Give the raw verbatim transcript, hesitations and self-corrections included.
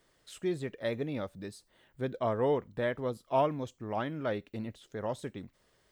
exquisite agony of this, with a roar that was almost lion like in its ferocity.